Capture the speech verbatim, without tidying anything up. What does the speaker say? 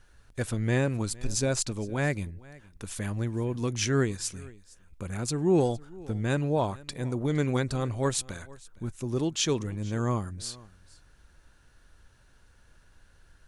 If a man was possessed of a wagon, the family rode luxuriously, but as a rule, the men walked and the women went on horseback, with the little children in their arms.